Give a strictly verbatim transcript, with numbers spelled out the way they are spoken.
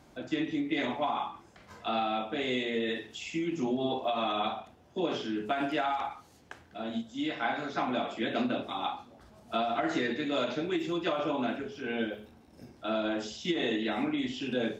监听电话，呃，被驱逐，呃，迫使搬家，呃，以及孩子上不了学等等啊，呃，而且这个陈桂秋教授呢，就是，呃，谢阳律师的